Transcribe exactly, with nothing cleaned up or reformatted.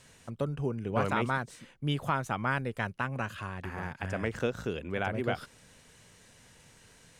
ทำต้นทุนหรือว่าสามารถมีความสามารถในการตั้งราคาดีกว่าอาจจะไม่เคอะเขินเวลาที่แบบ